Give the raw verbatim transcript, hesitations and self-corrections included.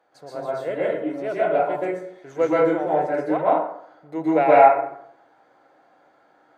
sont rationnels, ils vont dire, bah, en fait, je vois deux points en face de moi, donc bah,